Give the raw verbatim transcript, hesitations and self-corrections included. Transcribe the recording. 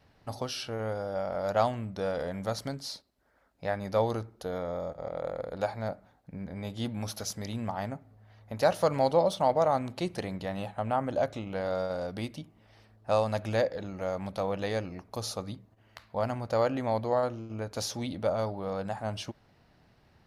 نخش راوند انفستمنتس، يعني دورة آه، اللي احنا ن- نجيب مستثمرين معانا. انت عارفة الموضوع اصلا عبارة عن كيترينج، يعني احنا بنعمل اكل آه، بيتي. هو نجلاء المتولية القصة دي، وانا متولي موضوع التسويق بقى، وان احنا نشوف